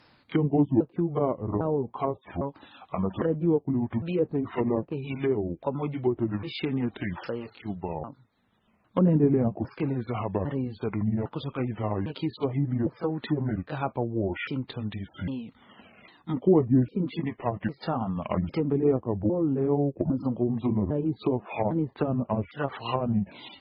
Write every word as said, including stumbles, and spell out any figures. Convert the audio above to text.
Kiongozi wa Cuba Raul Castro anatarajiwa kulihutubia taifa lake hii leo, kwa mujibu wa televisheni ya taifa ya Cuba. Unaendelea kusikiliza habari za dunia kutoka idhaa ya Kiswahili ya Sauti ya Amerika hapa Washington D C. Mkuu wa jeshi nchini Pakistan alitembelea Kabul leo kwa mazungumzo na rais wa Afghanistan Ashraf Ghani